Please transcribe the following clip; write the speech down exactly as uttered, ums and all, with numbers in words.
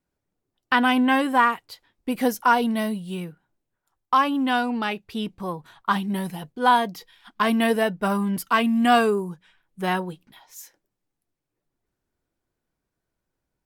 And I know that because I know you. I know my people. I know their blood. I know their bones. I know their weakness.